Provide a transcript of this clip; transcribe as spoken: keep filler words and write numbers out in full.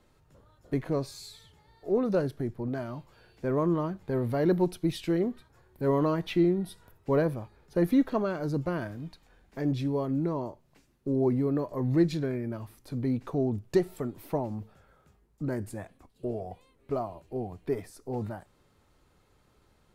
because all of those people now, they're online, they're available to be streamed, they're on iTunes, whatever. So if you come out as a band and you are not, or you're not original enough to be called different from Led Zepp or blah or this or that,